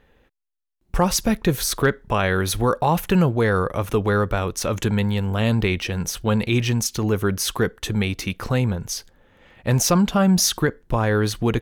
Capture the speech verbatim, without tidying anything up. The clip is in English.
Prospective script buyers were often aware of the whereabouts of Dominion land agents when agents delivered script to Métis claimants, and sometimes script buyers would